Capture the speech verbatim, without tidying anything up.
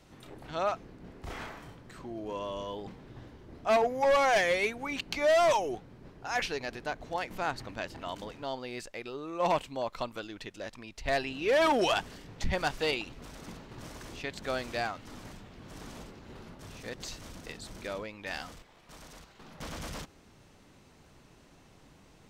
Huh? Cool. Away we go! Actually, I think I did that quite fast compared to normal. It normally is a lot more convoluted, let me tell you! Timothy! Shit's going down. Shit is going down.